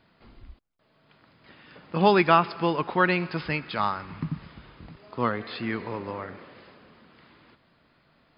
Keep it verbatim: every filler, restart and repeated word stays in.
The Holy Gospel according to Saint John. Glory to you, O Lord.